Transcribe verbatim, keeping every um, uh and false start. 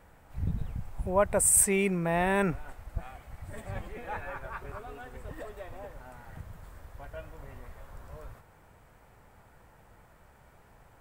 What a scene, man.